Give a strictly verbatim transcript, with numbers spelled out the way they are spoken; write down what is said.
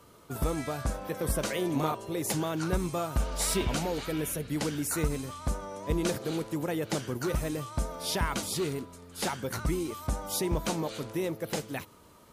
نوفمبر ثلاثة وسبعين ما بليس ما نمبر شي ممكن للسيب يولي سهل اني نخدم وانتي ورايا تنبر وحله. شعب جهل شعب خبيث شي ما فما قدام كثرة لحم